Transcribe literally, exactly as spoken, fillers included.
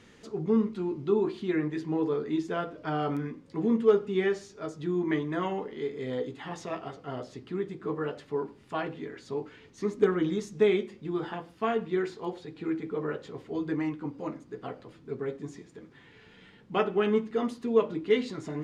Ubuntu do here in this model is that um, Ubuntu L T S, as you may know, it has a, a security coverage for five years. So since the release date, you will have five years of security coverage of all the main components, the part of the operating system. But when it comes to applications and